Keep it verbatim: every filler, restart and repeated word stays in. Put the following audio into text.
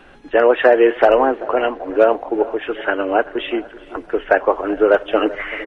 جناب شهریاری سلام عرض می‌کنم، امیدوارم خوب و خوش و سلامت باشید. همینطور سرکار خانم درخشان